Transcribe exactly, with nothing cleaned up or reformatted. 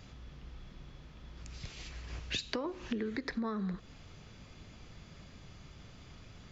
Что любит маму?